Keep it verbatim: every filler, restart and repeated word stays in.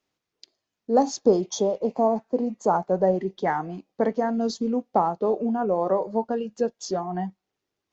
La specie è caratterizzata dai richiami perché hanno sviluppato una loro vocalizzazione.